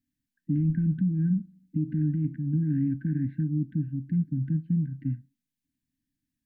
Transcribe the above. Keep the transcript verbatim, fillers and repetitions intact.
Lehen kantuan, bi taldeek nola elkar ezagutu zuten kontatzen dute.